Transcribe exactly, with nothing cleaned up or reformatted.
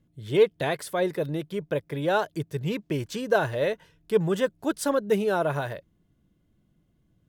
ये tax file करने की प्रक्रिया इतनी पेचीदा है कि मुझे कुछ समझ नहीं आ रहा है!